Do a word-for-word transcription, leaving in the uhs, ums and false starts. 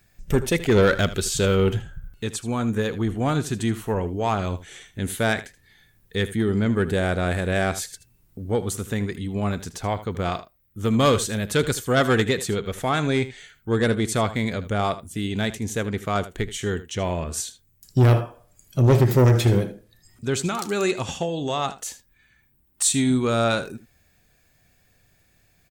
particular episode, it's one that we've wanted to do for a while. In fact, if you remember, Dad, I had asked what was the thing that you wanted to talk about the most, and it took us forever to get to it, but finally we're going to be talking about the nineteen seventy-five picture Jaws. Yep, I'm looking forward to it. There's not really a whole lot to uh